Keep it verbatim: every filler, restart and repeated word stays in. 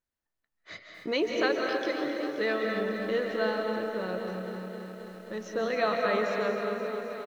Nem sabe o que que aconteceu, né? Exato, exato. Mas foi legal. Aí, sabe?